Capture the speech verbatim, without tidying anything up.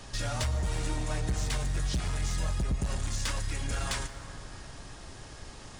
Joe, you like to smoke, but you ain't smoking what we smoking now.